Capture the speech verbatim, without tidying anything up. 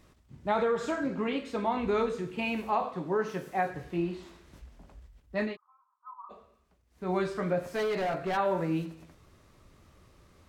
Now there were certain Greeks among those who came up to worship at the feast. Then they called Philip, who was from Bethsaida of Galilee,